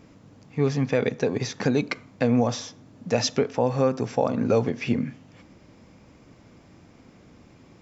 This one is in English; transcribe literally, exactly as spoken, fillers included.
He was infatuated with his colleague and was desperate for her to fall in love with him.